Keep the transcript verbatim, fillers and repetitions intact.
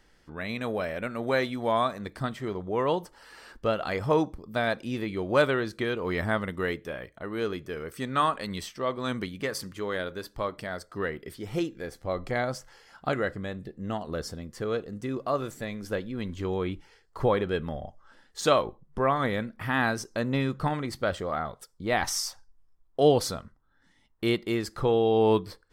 Rain away. I don't know where you are in the country or the world, but I hope that either your weather is good or you're having a great day. I really do. If you're not and you're struggling, but you get some joy out of this podcast, great. If you hate this podcast, I'd recommend not listening to it and do other things that you enjoy quite a bit more. So, Brian has a new comedy special out. Yes. Awesome. It is called